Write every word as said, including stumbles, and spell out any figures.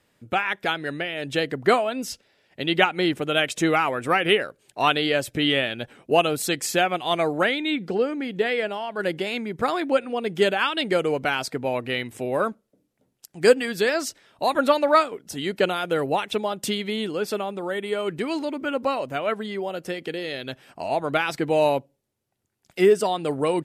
back. I'm your man, Jacob Goins, and you got me for the next two hours right here on E S P N one oh six point seven on a rainy, gloomy day in Auburn, a game you probably wouldn't want to get out and go to a basketball game for. Good news is Auburn's on the road, so you can either watch them on T V, listen on the radio, do a little bit of both, however you want to take it in. Auburn basketball is on the road